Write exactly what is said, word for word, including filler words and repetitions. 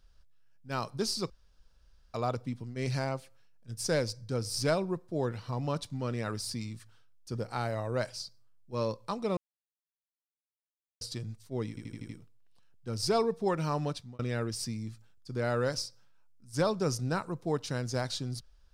Now, this is a, a lot of people may have, and it says, does Zelle report how much money I receive to the I R S? Well, I'm going to question for you. Does Zelle report how much money I receive to the I R S? Zelle does not report transactions